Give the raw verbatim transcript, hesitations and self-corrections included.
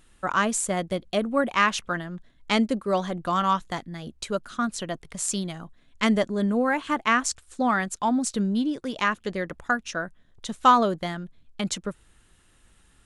I said that Edward Ashburnham and the girl had gone off that night to a concert at the casino, and that Lenora had asked Florence almost immediately after their departure to follow them and to perform